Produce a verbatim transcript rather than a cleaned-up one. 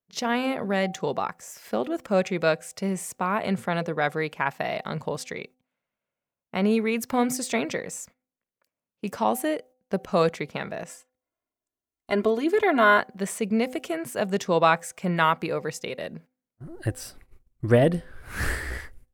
giant red toolbox filled with poetry books to his spot in front of the Reverie Cafe on Cole Street. And he reads poems to strangers. He calls it the Poetry Canvas. And believe it or not, the significance of the toolbox cannot be overstated. It's red.